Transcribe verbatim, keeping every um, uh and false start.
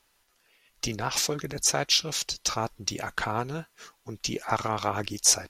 Die Nachfolger der Zeitschrift traten die Akane und die Araragi-Zeitschrift.